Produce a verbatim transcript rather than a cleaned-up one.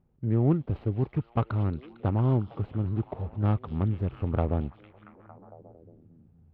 میون تصور چھُ پکان تمام قٕسمن ہٕنٛدِ خوفناک منظر سومراوان۔